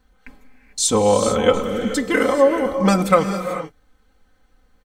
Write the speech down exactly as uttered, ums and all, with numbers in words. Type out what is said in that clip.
Så jag tycker, ja, men fram...